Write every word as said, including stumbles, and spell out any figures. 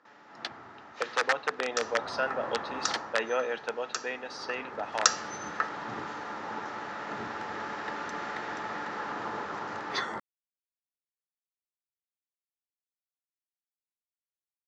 ارتباط بین واکسن و اوتیسم و یا ارتباط بین سیل و حال.